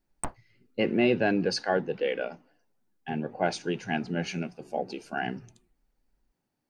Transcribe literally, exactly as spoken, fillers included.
It may then discard the data and request retransmission of the faulty frame.